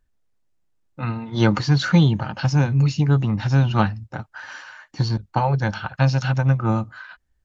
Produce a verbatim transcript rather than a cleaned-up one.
嗯，也不是脆吧，它是墨西哥饼，它是软的，就是包着它，但是它的那个